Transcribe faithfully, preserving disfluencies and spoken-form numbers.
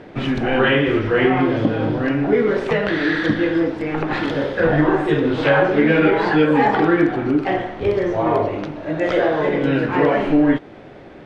Rain, it was raining and then rain. We were seventy, but it went down to the thirty. You were in the seventies? We got up seventy-three in Paducah. And it is wow. moving. And then it, and then it dropped forty.